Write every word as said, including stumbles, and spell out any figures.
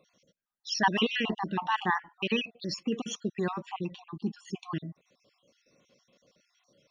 Sabeia eta paparra ere estetoskopio hotzarekin ukitu zituen.